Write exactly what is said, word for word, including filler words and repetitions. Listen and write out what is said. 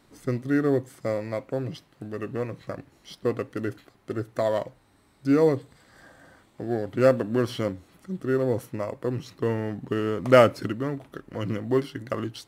центрироваться на том, чтобы ребенок там что-то переставал делать. Вот, я бы больше центрировался на том, чтобы дать ребенку как можно большее количество